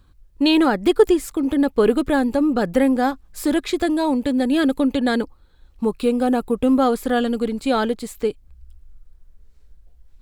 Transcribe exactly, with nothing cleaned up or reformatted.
నేను అద్దెకు తీసుకుంటున్న పొరుగు ప్రాంతం భద్రంగా, సురక్షితంగా ఉంటుందని అనుకుంటున్నాను, ముఖ్యంగా నా కుటుంబ అవసరాలను గురించి ఆలోచిస్తే.